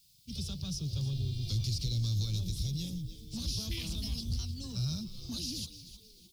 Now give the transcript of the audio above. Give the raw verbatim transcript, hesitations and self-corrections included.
Que ça passe ta voix de. de... Qu'est-ce qu'elle a ma voix, elle était très bien. Moi, je suis